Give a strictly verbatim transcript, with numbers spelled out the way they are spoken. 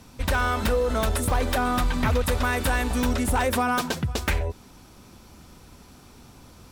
Time, no, not to spite time. I go take my time to decipher them.